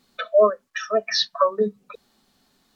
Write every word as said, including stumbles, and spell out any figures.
torrent tricks polluted